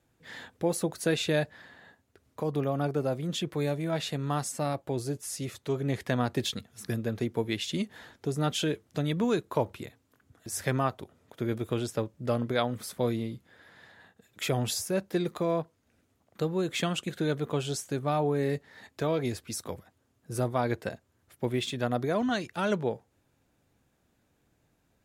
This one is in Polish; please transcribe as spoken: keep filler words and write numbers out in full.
Po sukcesie kodu Leonardo da Vinci pojawiła się masa pozycji wtórnych tematycznie względem tej powieści. To znaczy, to nie były kopie schematu, który wykorzystał Dan Brown w swojej książce, tylko to były książki, które wykorzystywały teorie spiskowe zawarte w powieści Dana Browna i albo